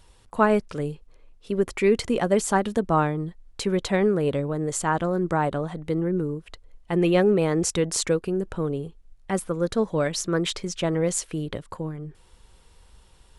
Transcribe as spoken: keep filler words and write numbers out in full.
Quietly, he withdrew to the other side of the barn, to return later when the saddle and bridle had been removed, and the young man stood stroking the pony, as the little horse munched his generous feed of corn.